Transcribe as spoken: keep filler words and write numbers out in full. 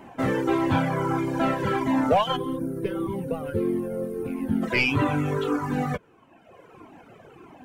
Walk down by the beach.